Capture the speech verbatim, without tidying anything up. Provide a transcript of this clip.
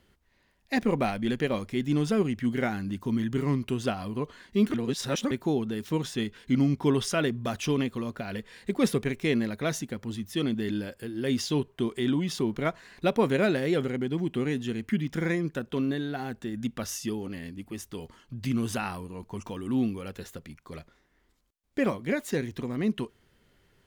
È probabile però che i dinosauri più grandi, come il brontosauro, incrociassero le code, forse in un colossale bacione cloacale, e questo perché nella classica posizione del lei sotto e lui sopra, la povera lei avrebbe dovuto reggere più di trenta tonnellate di passione di questo dinosauro col collo lungo e la testa piccola. Però, grazie al ritrovamento